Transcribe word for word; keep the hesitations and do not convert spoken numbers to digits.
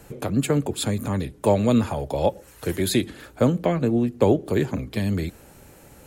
緊張局勢帶嚟降溫效果。佢表示，響巴厘島舉行嘅美